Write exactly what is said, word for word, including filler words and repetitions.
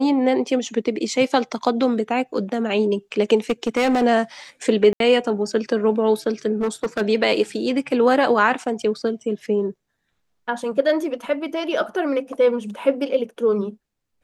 إن أنتِ مش بتبقي شايفة التقدُّم بتاعِك قدّام عينِك، لكن في الكتاب أنا في البداية طَب وصلت الرُبع، وصلت النُص، فبيبقى في إيدِك الورق وعارفة أنتِ وصلتِ لفين. عشان كده انتي بتحبي تقري اكتر من الكتاب، مش بتحبي الالكتروني.